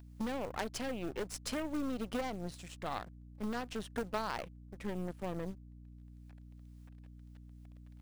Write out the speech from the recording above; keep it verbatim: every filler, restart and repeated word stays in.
"No, I tell you, it's till we meet again, Mister Starr, and not just goodbye," returned the foreman.